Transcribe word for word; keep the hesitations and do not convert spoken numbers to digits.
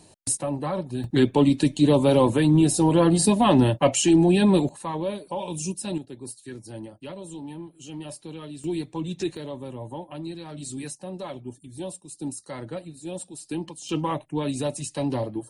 Standardy polityki rowerowej nie są realizowane, a przyjmujemy uchwałę o odrzuceniu tego stwierdzenia. Ja rozumiem, że miasto realizuje politykę rowerową, a nie realizuje standardów i w związku z tym skarga i w związku z tym potrzeba aktualizacji standardów.